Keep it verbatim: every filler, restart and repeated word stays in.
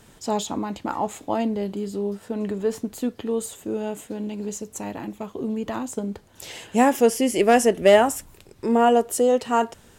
Sascha manchmal auch Freunde, die so für einen gewissen Zyklus, für, für eine gewisse Zeit einfach irgendwie da sind. Ja, für süß. Ich weiß nicht, wer es mal erzählt hat,